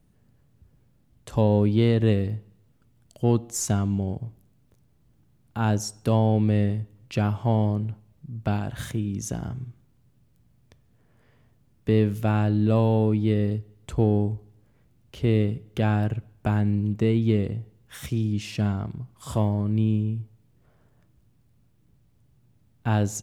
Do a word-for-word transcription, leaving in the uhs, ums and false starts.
طایر قدسم و از دام جهان برخیزم. به والای تو که گر بنده خویشم خوانی، از